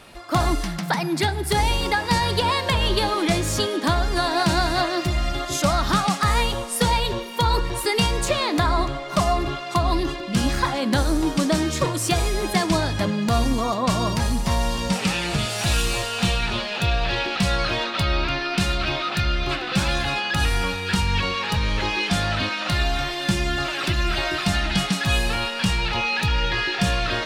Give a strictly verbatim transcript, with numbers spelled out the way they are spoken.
反正醉到了也没有人心疼，说好爱随风，思念却闹哄哄，你还能不能出现在我的梦？